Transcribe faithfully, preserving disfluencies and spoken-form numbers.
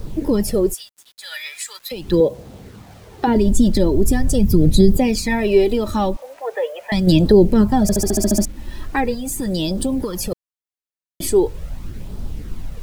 英国球季记者人数最多。巴黎记者无疆界组织在十二月六号公布的一份年度报告，二零一四年中国球数